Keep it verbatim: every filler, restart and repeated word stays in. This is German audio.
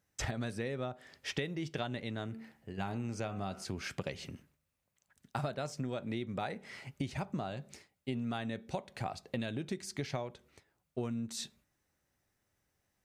einmal selber ständig dran erinnern, langsamer zu sprechen. Aber das nur nebenbei. Ich habe mal in meine Podcast Analytics geschaut und